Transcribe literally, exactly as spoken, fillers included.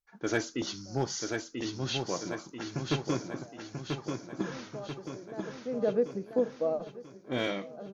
Das heißt, ich muss, das heißt, ich muss Sport, das heißt, ich muss Sport, das heißt, ich muss Sport. Das klingt ja wirklich furchtbar. Ja.